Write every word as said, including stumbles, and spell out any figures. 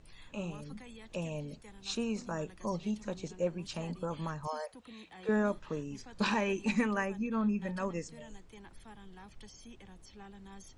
And and she's like, oh, he touches every chamber of my heart. Girl, please. Like, like you don't even know this man.